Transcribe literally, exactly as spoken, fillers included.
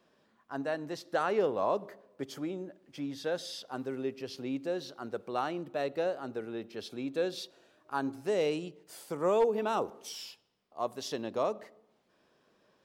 And then this dialogue between Jesus and the religious leaders and the blind beggar and the religious leaders, and they throw him out of the synagogue.